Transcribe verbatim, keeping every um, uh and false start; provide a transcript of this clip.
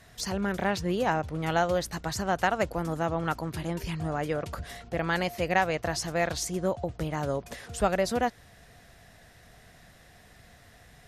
Salman Rushdie ha apuñalado esta pasada tarde cuando daba una conferencia en Nueva York. Permanece grave tras haber sido operado. Su agresora